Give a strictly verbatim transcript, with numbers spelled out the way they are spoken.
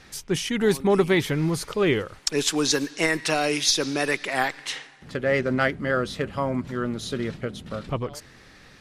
The shooter's motivation was clear. This was an anti-Semitic act. Today, the nightmare has hit home here in the city of Pittsburgh. Public